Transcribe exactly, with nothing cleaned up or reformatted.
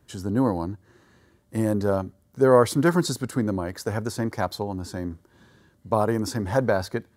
which is the newer one. And um, there are some differences between the mics. They have the same capsule and the same body and the same head basket,